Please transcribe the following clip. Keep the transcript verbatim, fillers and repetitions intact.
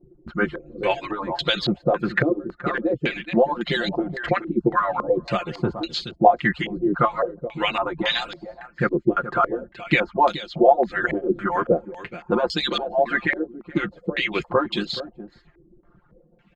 Commission. All the really expensive stuff is covered. In addition, Wallet Care includes twenty-four hour roadside assistance. Lock your keys in your car, run out of gas, have a flat tire. Guess what? Walzer has your back. The best thing about Walzer Care, it's free with purchase.